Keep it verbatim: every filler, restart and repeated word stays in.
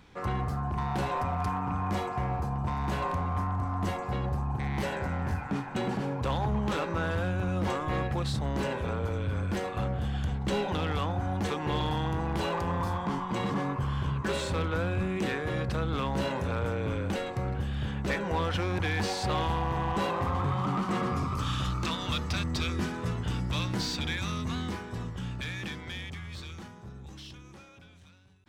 Dans la mer, un poisson vert tourne lentement. Le soleil est à l'envers et moi je descends. Dans ma tête passent des hommes et des méduses aux cheveux de verre.